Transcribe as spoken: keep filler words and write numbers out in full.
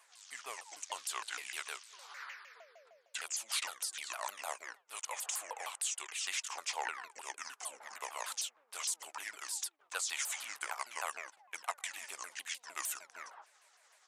Über und unter der Erde. Der Zustand dieser Anlagen wird oft vor Ort durch Sichtkontrollen oder Ölproben überwacht. Das Problem ist, dass sich viele der Anlagen im abgelegenen Gebieten befinden.